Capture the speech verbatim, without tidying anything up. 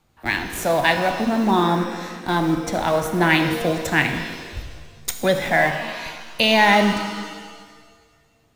So I grew up with my mom um, till I was nine full time with her. And